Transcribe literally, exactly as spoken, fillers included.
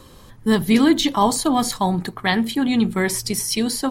The village also was home to Cranfield University's Seals of